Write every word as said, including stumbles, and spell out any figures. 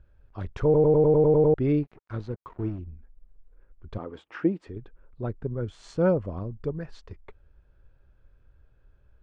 I told big as a queen, but I was treated like the most servile domestic.